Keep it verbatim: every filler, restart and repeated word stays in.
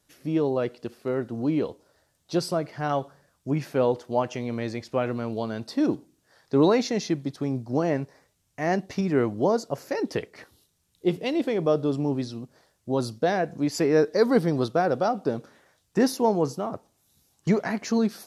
feel like the third wheel, just like how we felt watching Amazing Spider-Man one and two. The relationship between Gwen and Peter was authentic. If anything about those movies was bad, we say that everything was bad about them. This one was not. You actually